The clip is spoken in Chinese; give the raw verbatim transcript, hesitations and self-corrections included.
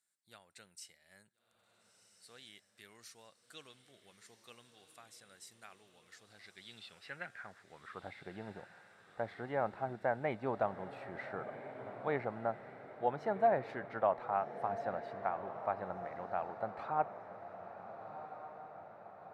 要挣钱。所以比如说哥伦布，我们说哥伦布发现了新大陆，我们说他是个英雄，现在看我们说他是个英雄，但实际上他是在内疚当中去世的。为什么呢？我们现在是知道他发现了新大陆，发现了美洲大陆，但他